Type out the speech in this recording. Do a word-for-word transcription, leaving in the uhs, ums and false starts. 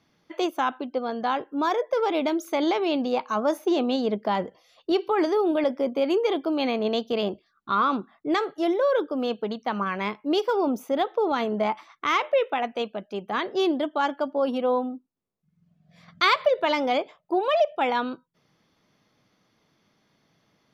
சாப்பிட்டு வந்தால் மருத்துவரிடம் செல்ல வேண்டிய அவசியமே இருக்காது. இப்பொழுது உங்களுக்கு தெரிந்திருக்கும் என நினைக்கிறேன். ஆம், நம் எல்லோருக்குமே பிடித்தமான மிகவும் சிறப்பு வாய்ந்த ஆப்பிள் பழத்தை பற்றி தான் இன்று பார்க்க போகிறோம். ஆப்பிள் பழங்கள் குமளிப்பழம்,